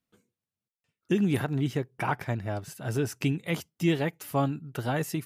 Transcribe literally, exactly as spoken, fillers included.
Irgendwie hatten wir hier gar keinen Herbst. Also es ging echt direkt von dreißig,